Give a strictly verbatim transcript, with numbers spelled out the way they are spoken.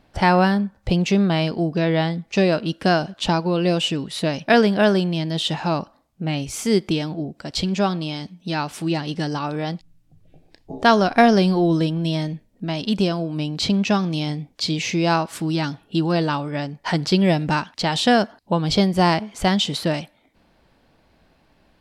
台湾平均每五个人就有一个超过六十五岁。二零二零年的时候，每 四点五 个青壮年要抚养一个老人。到了二零五零年，每 一点五 名青壮年即需要抚养一位老人，很惊人吧？假设我们现在三十岁，